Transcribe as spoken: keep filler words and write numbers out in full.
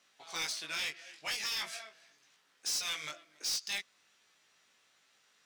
class today. We have some stick